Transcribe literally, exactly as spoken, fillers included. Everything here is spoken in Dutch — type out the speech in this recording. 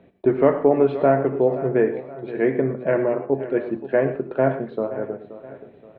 De vakbonden staken volgende week, dus reken er maar op dat je trein vertraging zal hebben.